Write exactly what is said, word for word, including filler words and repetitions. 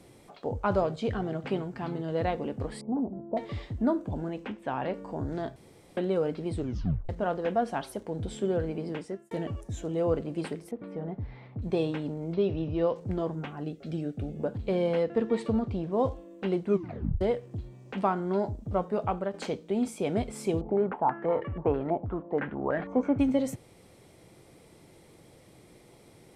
ad oggi, a meno che non cambino le regole prossimamente, non può monetizzare con le ore di visualizzazione, però deve basarsi appunto sulle ore di visualizzazione, sulle ore di visualizzazione dei, dei video normali di YouTube. E per questo motivo le due cose vanno proprio a braccetto insieme se utilizzate bene tutte e due. Se siete interessati